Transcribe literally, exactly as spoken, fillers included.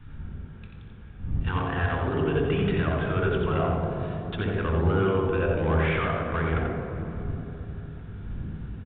And I'll add a little bit of detail to it as well to make it a little bit more sharp for you.